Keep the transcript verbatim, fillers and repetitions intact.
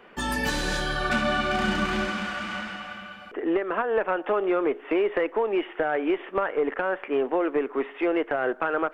L-imħallef Antonio Mizzi se jkun jista' jisma' il-każ li jinvolvi l-kwistjoni tal-Panama